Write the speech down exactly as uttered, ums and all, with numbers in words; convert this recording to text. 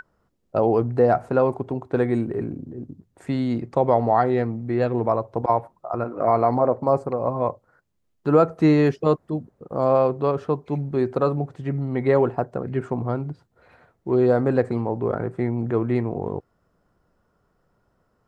او ابداع. في الاول كنت ممكن تلاقي ال... ال... ال- في طابع معين بيغلب على الطباعه على على العماره في مصر. اه دلوقتي شويه طوب، اه ده شويه طوب بيترز، ممكن تجيب مجاول حتى ما تجيبش مهندس ويعمل لك الموضوع، يعني في مجاولين و...